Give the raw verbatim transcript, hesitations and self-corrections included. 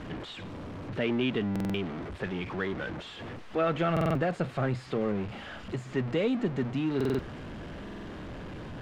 They need a name for the agreement. Well, Jonathan, that's a funny story. It's the day that the deal